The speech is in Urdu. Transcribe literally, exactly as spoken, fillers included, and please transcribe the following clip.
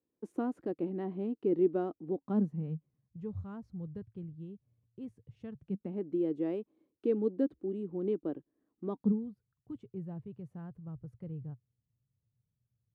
ساز کا کہنا ہے کہ ربا وہ قرض ہے جو خاص مدت کے لیے اس شرط کے تحت دیا جائے کہ مدت پوری ہونے پر مقروض کچھ اضافے کے ساتھ واپس کرے گا۔